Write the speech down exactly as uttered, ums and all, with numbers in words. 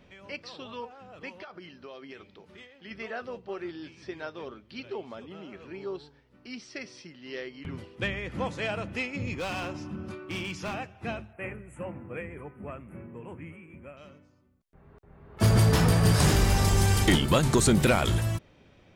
Éxodo de Cabildo Abierto, liderado por el senador Guido Manini Ríos y Cecilia Aguiluz. De José Artigas, y sácate el sombrero cuando lo digas. El Banco Central